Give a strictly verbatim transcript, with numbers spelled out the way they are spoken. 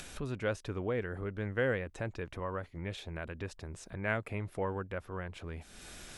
This was addressed to the waiter, who had been very attentive to our recognition at a distance, and now came forward deferentially.